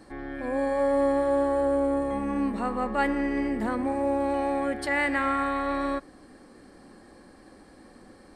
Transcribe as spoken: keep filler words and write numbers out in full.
ॐ भवबन्धमोचना।